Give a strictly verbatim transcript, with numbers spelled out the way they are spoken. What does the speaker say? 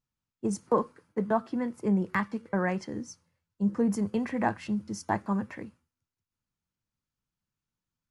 His book, The Documents in the Attic Orators, includes an introduction to stichometry.